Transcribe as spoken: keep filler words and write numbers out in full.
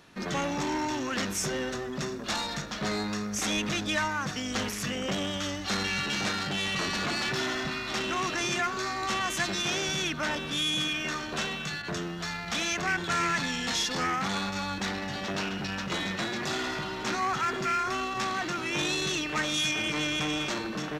По улице все глядят ей вслед. Долго я за ней бродил, где бы она ни шла, но она любви моей